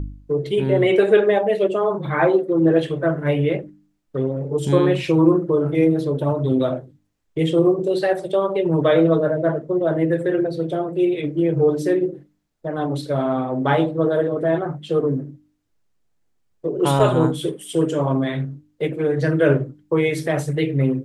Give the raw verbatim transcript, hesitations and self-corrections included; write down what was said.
तो ठीक है, हम्म। नहीं तो फिर मैं अपने सोचा हूँ भाई, तो मेरा छोटा भाई है, तो उसको मैं हम्म। शोरूम खोल के मैं सोचा हूँ दूंगा। ये शोरूम तो शायद सोचा हूँ कि मोबाइल वगैरह का रखूंगा, नहीं तो फिर मैं सोचा हूँ कि ये होलसेल, क्या नाम उसका, बाइक वगैरह जो होता है ना शोरूम, तो उसका हाँ हाँ। सोच सो, सोचा हूँ मैं। एक जनरल, कोई स्पेसिफिक नहीं।